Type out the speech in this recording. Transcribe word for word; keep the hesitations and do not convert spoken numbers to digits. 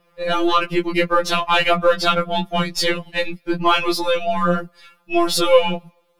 A lot of people get burnt out. I got burnt out at one point too, and mine was a little more, more so